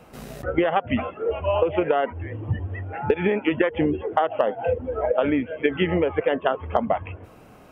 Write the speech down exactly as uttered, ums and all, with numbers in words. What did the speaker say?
we are happy also that they didn't reject him outright. At least they've given him a second chance to come back.